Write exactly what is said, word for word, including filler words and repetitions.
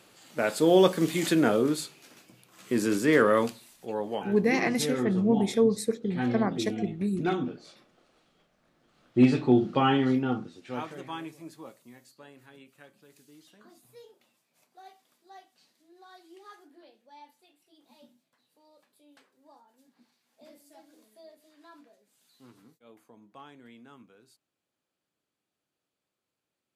That's all a computer knows is a zero or a one. وده أنا شايفة إن هو بيشوه صورة المجتمع بشكل كبير. These are called binary numbers. How do the binary things work? Can you explain how you calculated these things? I think, like, like, like you have a grid where you have sixteen, eight, four, two, one is for, for the numbers. Mm-hmm. Go from binary numbers